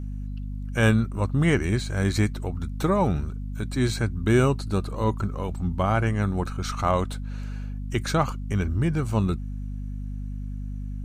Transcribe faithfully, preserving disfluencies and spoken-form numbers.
En wat meer is, hij zit op de troon. Het is het beeld dat ook in Openbaringen wordt geschouwd. Ik zag in het midden van de